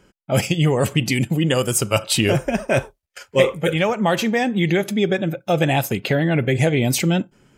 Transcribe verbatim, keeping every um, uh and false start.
Oh, you are. We do. We know this about you. Well, hey, but you know what? Marching band, you do have to be a bit of, of an athlete. Carrying around a big, heavy instrument,